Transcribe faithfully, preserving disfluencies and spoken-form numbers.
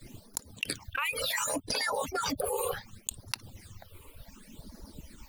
Anyiawo kple woƒe ŋkuwo.